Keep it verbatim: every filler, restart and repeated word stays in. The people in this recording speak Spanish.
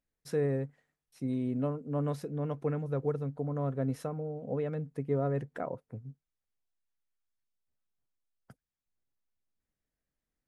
Entonces, si no, no, nos- no nos ponemos de acuerdo en cómo nos organizamos, obviamente que va a haber caos, pues.